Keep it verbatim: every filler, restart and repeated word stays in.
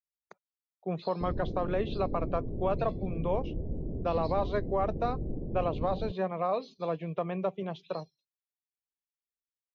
Conforme al que estableix l'apartat quatre punt dos de la base quarta de les Bases Generals de l'Ajuntament de Finestrat.